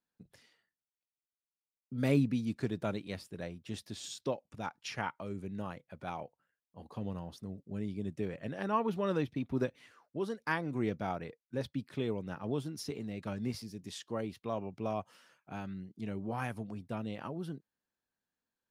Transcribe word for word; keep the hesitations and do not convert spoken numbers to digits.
maybe you could have done it yesterday just to stop that chat overnight about, oh, come on, Arsenal, when are you going to do it? And and I was one of those people that wasn't angry about it. Let's be clear on that. I wasn't sitting there going, this is a disgrace, blah, blah, blah. Um, you know, why haven't we done it? I wasn't